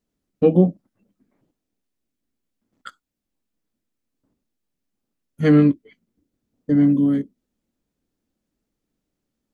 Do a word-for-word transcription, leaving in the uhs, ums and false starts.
هوجو. هيمنج هيمنجواي.